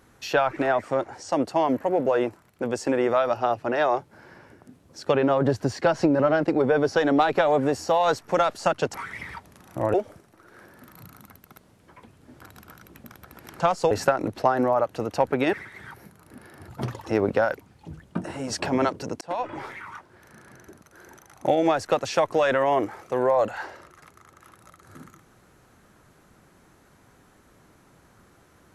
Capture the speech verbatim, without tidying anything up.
Shark now for some time, probably in the vicinity of over half an hour. Scotty and I were just discussing that I don't think we've ever seen a mako of this size put up such a right. tussle. He's starting to plane right up to the top again. Here we go. He's coming up to the top. Almost got the shock leader on the rod.